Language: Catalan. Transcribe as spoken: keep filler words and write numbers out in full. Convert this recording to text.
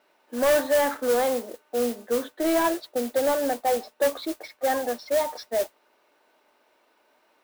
Molts efluents industrials contenen metalls tòxics que han de ser extrets.